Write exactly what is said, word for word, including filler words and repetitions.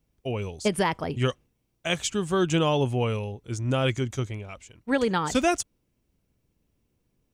oils. Exactly. Your extra virgin olive oil is not a good cooking option. Really not. So that's